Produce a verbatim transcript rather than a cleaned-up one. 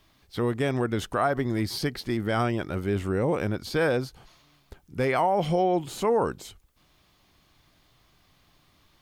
So again, we're describing these sixty valiant of Israel, and it says, they all hold swords.